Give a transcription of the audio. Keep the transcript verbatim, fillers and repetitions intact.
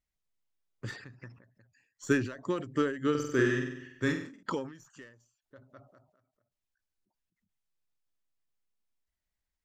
Você já cortou aí, gostei. Nem tem como, esquece.